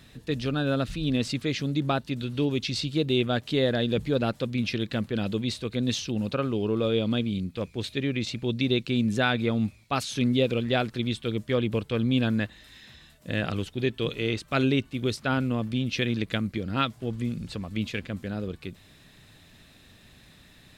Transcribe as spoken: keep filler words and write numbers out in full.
Sette giornate dalla fine si fece un dibattito dove ci si chiedeva chi era il più adatto a vincere il campionato, visto che nessuno tra loro lo aveva mai vinto. A posteriori si può dire che Inzaghi ha un passo indietro agli altri, visto che Pioli portò il Milan eh, allo scudetto e Spalletti quest'anno a vincere il campionato, può vin- insomma a vincere il campionato perché